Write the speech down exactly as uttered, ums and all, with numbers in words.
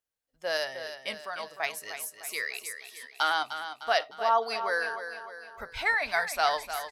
the, the Infernal Devices, Devices series. series. Um, um, but, but while we were preparing ourselves